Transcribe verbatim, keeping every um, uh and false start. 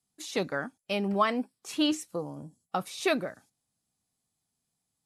sugar and one teaspoon of sugar.